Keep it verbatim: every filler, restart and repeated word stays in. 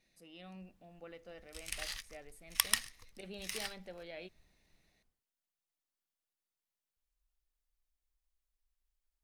conseguir un, un boleto de reventa que sea decente, definitivamente voy a ir.